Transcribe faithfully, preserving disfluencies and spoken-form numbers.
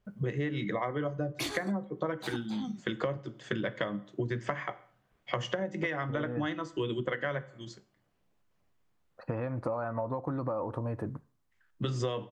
هي العربيه لوحدها بتسكنها وتحطها لك في ال... في الكارت في الاكونت وتدفعها، حوشتها تيجي عامله لك ماينس وترجع لك فلوسك. فهمت اه يعني الموضوع كله بقى اوتوميتد بالظبط.